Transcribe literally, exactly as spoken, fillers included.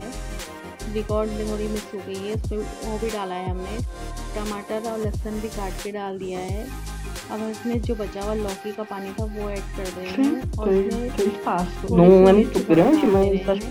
Record थोड़ी mix हो गई है, इसमें वो भी डाला है हमने। टमाटर और लहसुन भी काट के डाल दिया है। अब इसमें जो बचा हुआ लौकी का पानी था वो ऐड कर देंगे और इसमें